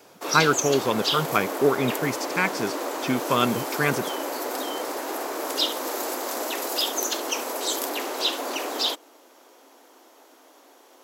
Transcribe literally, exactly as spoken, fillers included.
higher tolls on the turnpike or increased taxes to fund transit.